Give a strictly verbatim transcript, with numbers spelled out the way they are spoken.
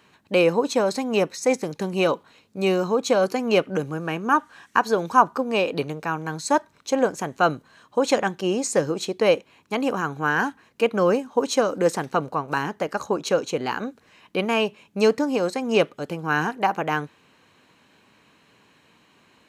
để hỗ trợ doanh nghiệp xây dựng thương hiệu, như hỗ trợ doanh nghiệp đổi mới máy móc, áp dụng khoa học công nghệ để nâng cao năng suất, chất lượng sản phẩm, hỗ trợ đăng ký sở hữu trí tuệ, nhãn hiệu hàng hóa, kết nối, hỗ trợ đưa sản phẩm quảng bá tại các hội chợ triển lãm. Đến nay, nhiều thương hiệu doanh nghiệp ở Thanh Hóa đã và đang